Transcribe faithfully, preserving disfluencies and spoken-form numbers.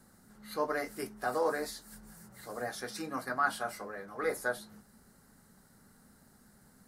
sobre dictadores, sobre asesinos de masa, sobre noblezas.